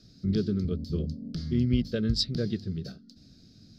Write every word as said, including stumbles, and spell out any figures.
옮겨두는 것도 의미 있다는 생각이 듭니다.